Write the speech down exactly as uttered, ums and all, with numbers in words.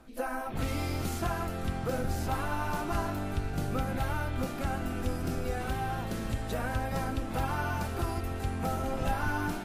Tak bisa bersama menaklukkan dunia. Jangan takut melangkah.